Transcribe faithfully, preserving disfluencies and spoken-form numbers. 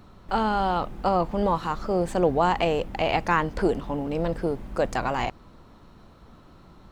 เอ่อเอ่อคุณหมอคะคือสรุปว่าไอไออาการผื่นของหนูนี่มันคือเกิดจากอะไร